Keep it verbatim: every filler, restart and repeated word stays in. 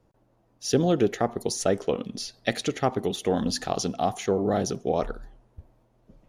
Similar to tropical cyclones, extratropical storms cause an offshore rise of water.